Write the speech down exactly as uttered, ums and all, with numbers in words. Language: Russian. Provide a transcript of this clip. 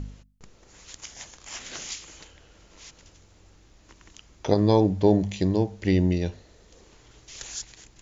канал дом кино премия